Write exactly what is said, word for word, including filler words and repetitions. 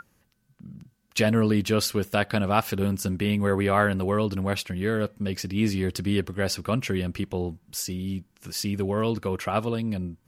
generally just with that kind of affluence and being where we are in the world in Western Europe makes it easier to be a progressive country, and people see see the world, go traveling, and